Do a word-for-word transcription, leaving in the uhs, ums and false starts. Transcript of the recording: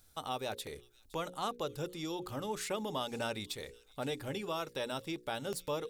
આવ્યા છે, પણ આ પદ્ધતિઓ ઘણો શ્રમ માંગનારી છે અને ઘણીવાર તેનાથી પેનલ્સ પર